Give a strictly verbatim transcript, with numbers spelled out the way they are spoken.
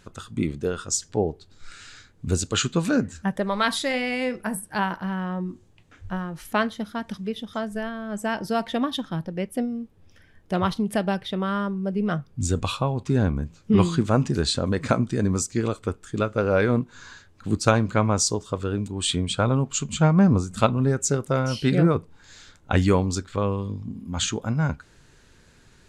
התחביב, דרך הספורט, וזה פשוט עובד. אתה ממש, אז הפן שלך, התחביב שלך, זו ההגשמה שלך, אתה בעצם, אתה ממש נמצא בהגשמה מדהימה. זה בחר אותי האמת, לא כיוונתי לשם, הקמתי, אני מזכיר לך בתחילת הרעיון, קבוצה עם כמה עשרות חברים גרושים, שהיה לנו פשוט משעמם, אז התחלנו לייצר את הפעילויות. היום זה כבר משהו ענק.